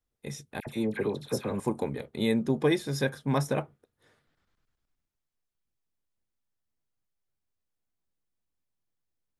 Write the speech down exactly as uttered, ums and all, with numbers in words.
Es, aquí en Perú está sonando full cumbia. ¿Y en tu país es más trap?